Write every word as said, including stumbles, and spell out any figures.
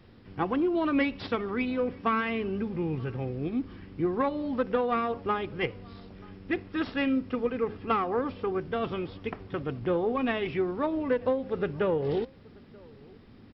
Now, when you want to make some real fine noodles at home, you roll the dough out like this. Dip this into a little flour so it doesn't stick to the dough, and as you roll it over the dough,